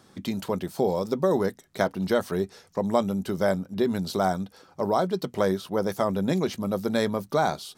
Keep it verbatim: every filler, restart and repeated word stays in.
eighteen twenty-four, the Berwick, Captain Geoffrey, from London to Van Diemen's Land, arrived at the place where they found an Englishman of the name of Glass,